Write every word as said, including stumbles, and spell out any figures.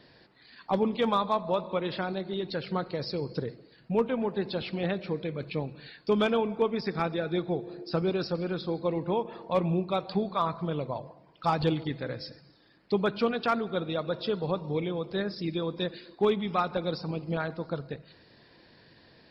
अब उनके माँ बाप बहुत परेशान है कि ये चश्मा कैसे उतरे, मोटे मोटे चश्मे हैं छोटे बच्चों। तो मैंने उनको भी सिखा दिया, देखो सवेरे सवेरे सोकर उठो और मुंह का थूक आंख में लगाओ काजल की तरह से। तो बच्चों ने चालू कर दिया। बच्चे बहुत भोले होते हैं, सीधे होते हैं, कोई भी बात अगर समझ में आए तो करते।